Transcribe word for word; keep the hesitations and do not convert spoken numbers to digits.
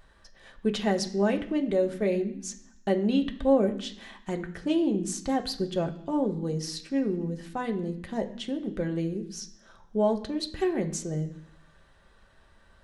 which has white window frames, a neat porch, and clean steps which are always strewn with finely cut juniper leaves, Walter's parents live.